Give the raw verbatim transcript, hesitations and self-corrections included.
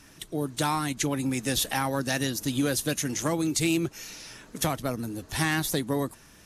or die joining me this hour. That is the U S Veterans Rowing Team. We've talked about them in the past. They row